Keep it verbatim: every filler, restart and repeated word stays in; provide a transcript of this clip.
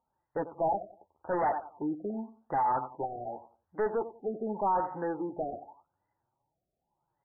If best, select Sleeping Dogs Live. Visit sleeping dogs movie dot com.